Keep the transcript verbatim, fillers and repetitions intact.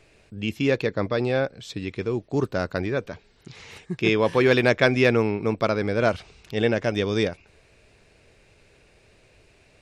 Dicía que a campaña se lle quedou curta a candidata, que o apoio a Elena Candia non, non para de medrar. Elena Candia, bo día.